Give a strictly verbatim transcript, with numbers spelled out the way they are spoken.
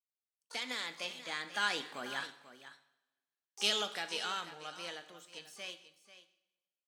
Tänään tehdään taikoja. Kello kävi aamulla vielä tuskin seitsemän.